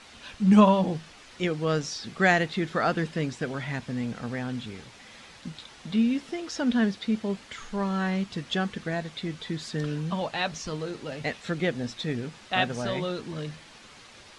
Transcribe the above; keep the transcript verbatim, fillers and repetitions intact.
No, it was gratitude for other things that were happening around you. D do you think sometimes people try to jump to gratitude too soon? Oh, absolutely. And forgiveness too, by the way. Absolutely.